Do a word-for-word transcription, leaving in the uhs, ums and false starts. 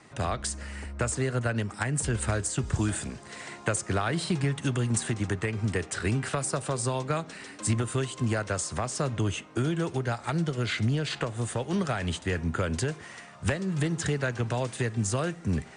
Parks. Das wäre dann im Einzelfall zu prüfen. Das Gleiche gilt übrigens für die Bedenken der Trinkwasserversorger. Sie befürchten ja, dass Wasser durch Öle oder andere Schmierstoffe verunreinigt werden könnte. Wenn Windräder gebaut werden sollten,